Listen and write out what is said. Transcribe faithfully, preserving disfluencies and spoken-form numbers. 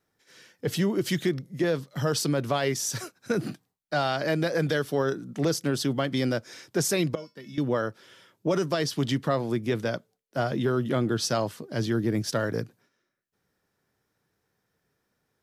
If you if you could give her some advice, uh, and and therefore listeners who might be in the, the same boat that you were, what advice would you probably give that uh, your younger self as you're getting started?